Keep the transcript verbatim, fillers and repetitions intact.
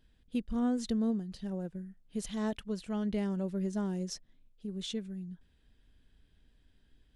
He paused a moment, however. His hat was drawn down over his eyes. He was shivering.